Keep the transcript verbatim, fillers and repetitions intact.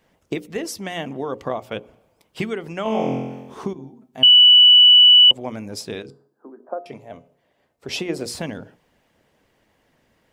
If this man were a prophet, he would have known who and what woman this is who is touching him, for she is a sinner."